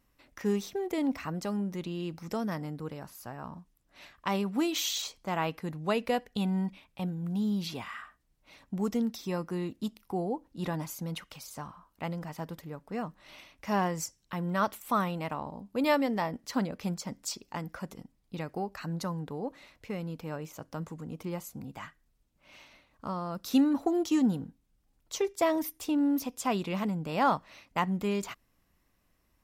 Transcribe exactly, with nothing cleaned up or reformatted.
그 힘든 감정들이 묻어나는 노래였어요. I wish that I could wake up in amnesia. 모든 기억을 잊고 일어났으면 좋겠어. 라는 가사도 들렸고요. Cause I'm not fine at all. 왜냐하면 난 전혀 괜찮지 않거든. 이라고 감정도 표현이 되어 있었던 부분이 들렸습니다. 어, 김홍규님. 출장 스팀 세차 일을 하는데요. 남들 자...